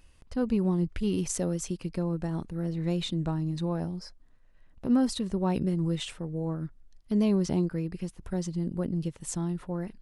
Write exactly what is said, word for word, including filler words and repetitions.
Toby wanted peace so as he could go about the reservation buying his oils, but most of the white men wished for war, and they was angry because the president wouldn't give the sign for it.